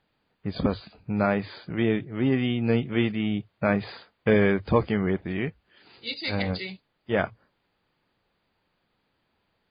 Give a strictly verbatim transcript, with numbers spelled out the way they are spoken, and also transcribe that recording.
It was nice, really, really, really nice uh, talking with you. You too, Kenji. Uh, yeah.